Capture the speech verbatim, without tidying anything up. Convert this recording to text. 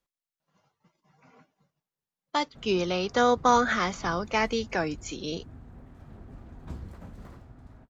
不如你都幫下手加啲句子